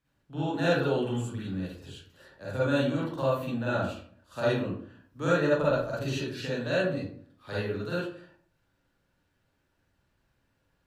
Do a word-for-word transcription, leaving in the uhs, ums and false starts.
Bu nerede olduğumuzu bilmektir. Efemen yulqa finnâr hayrun. Böyle yaparak ateşe düşenler mi hayırlıdır?